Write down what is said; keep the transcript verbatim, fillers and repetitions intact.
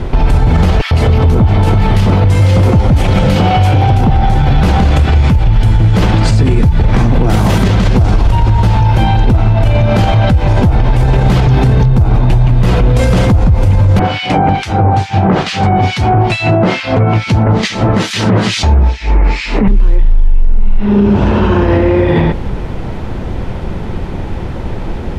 Vampire. Vampire.